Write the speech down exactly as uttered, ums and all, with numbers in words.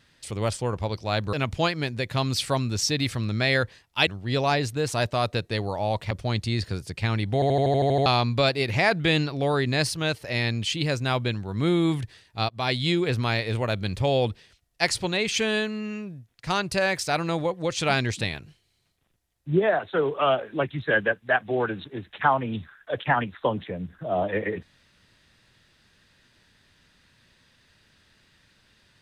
for the West Florida Public Library, an appointment that comes from the city, from the mayor. I didn't realize this. I thought that they were all appointees because it's a county board. Um, but it had been Lori Nesmith, and she has now been removed uh, by you, is my is what I've been told. Explanation, context, I don't know. What what should I understand? Yeah, so uh, like you said, that, that board is, is county a county function. Uh, it,